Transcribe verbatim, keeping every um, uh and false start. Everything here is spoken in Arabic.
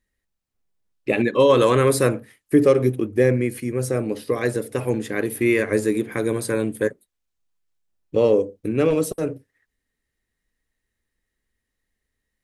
يعني اه لو انا مثلا في تارجت قدامي، في مثلا مشروع عايز افتحه، مش عارف ايه، عايز اجيب حاجه مثلا ف اه انما مثلا